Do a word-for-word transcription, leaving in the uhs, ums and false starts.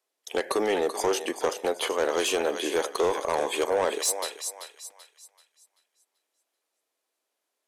La commune est proche du parc naturel régional du Vercors à environ à l'est.